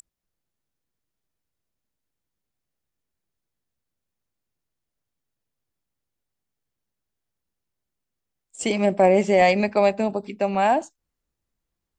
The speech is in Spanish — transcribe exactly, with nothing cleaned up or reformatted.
Sí, me parece. Ahí me comentas un poquito más